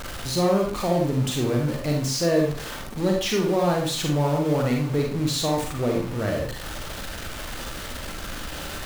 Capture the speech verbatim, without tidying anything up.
Zara called them to him and said, "Let your wives tomorrow morning bake me soft white bread."